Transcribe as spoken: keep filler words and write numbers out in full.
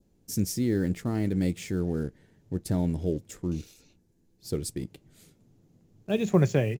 sincere and trying to make sure we're we're telling the whole truth, so to speak. I just want to say,